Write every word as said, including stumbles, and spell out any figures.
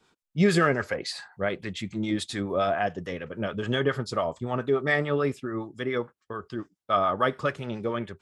user interface, right, that you can use to uh, add the data. But no, there's no difference at all. If you want to do it manually through video or through uh, right clicking and going to